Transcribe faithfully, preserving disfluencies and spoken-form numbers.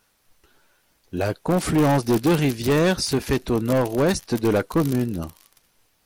La confluence des deux rivières se fait au nord-ouest de la commune.